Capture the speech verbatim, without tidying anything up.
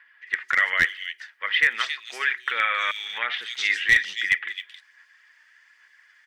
в кровать. Вообще, насколько ваша с ней жизнь переплетена?